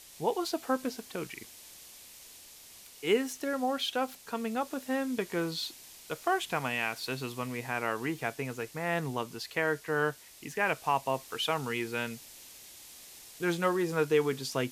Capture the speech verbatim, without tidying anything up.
what was the purpose of Toji? Is there more stuff coming up with him? Because the first time I asked this is when we had our recap thing. I was like, man, love this character. He's got to pop up for some reason. There's no reason that they would just like